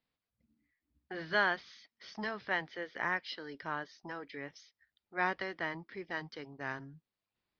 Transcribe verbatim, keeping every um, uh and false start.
Thus, snow fences actually cause snowdrifts rather than preventing them.